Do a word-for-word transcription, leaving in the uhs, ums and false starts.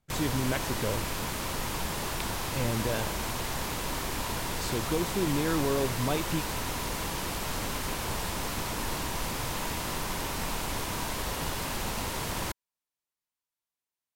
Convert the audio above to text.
of New Mexico. And uh, so go through Mirror World might be